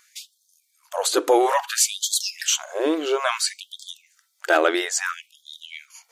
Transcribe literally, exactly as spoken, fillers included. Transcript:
Proste urobte si niečo spoločné, že nemusí to byť televízia,